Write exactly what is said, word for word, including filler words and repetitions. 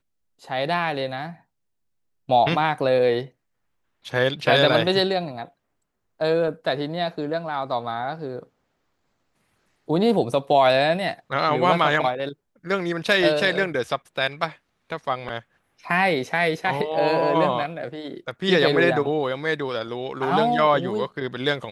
ใช้ได้เลยนะเหมาะหึมากเลยใช้แต่ใช้อะไรแต่มันไม่ใช่เรื่องอย่างนั้นเออแต่ทีเนี้ยคือเรื่องราวต่อมาก็คืออุ้ยนี่ผมสปอยแล้วนะเนี่ยเอาเอาหรือว่าสว่ามายังปอยได้เรื่องนี้มันใช่เอใช่เรื่อง The อ Substance ป่ะถ้าฟังมาใช่ใช่ใช่อ๋อเออเออเรื่องนั้นแหละพี่แต่พี่พี่เคอะยังไม่ได้ดูยดูยังยังไม่ได้ดูแต่รู้รู้เอ้าเรื่องย่ออยู่อุ้ยก็คือเป็นเรื่องของ